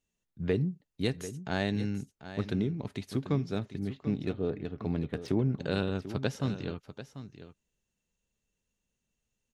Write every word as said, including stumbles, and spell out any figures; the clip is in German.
Wenn jetzt ein Unternehmen auf dich zukommt, sagt, die möchten ihre, ihre Kommunikation äh, verbessern, ihre